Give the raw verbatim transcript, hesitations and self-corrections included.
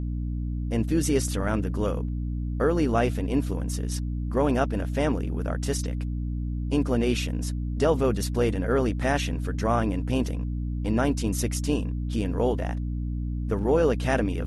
Enthusiasts around the globe. Early life and influences. Growing up in a family with artistic inclinations, Delvaux displayed an early passion for drawing and painting. In nineteen sixteen, he enrolled at the Royal Academy of